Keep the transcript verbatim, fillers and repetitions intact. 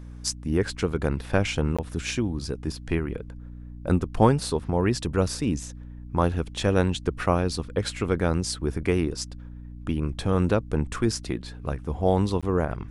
the extravagant fashion of the shoes at this period, and the points of Maurice de Bracy's might have challenged the prize of extravagance with the gayest, being turned up and twisted like the horns of a ram.